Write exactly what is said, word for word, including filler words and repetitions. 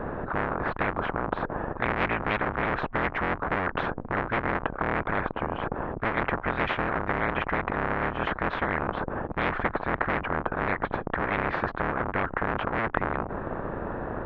establishments, and in admitting no spiritual courts, no government of any pastors, no interposition of the magistrate in religious concerns, no fixed encouragement annexed to any system of doctrines or opinion.